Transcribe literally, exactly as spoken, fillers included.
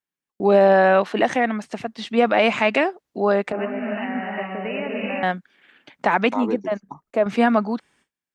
و وفي الآخر أنا ما استفدتش بيها بأي حاجة، وكمان جسديًا تعبتني جدًا، تعبتِك صح. كان فيها مجهود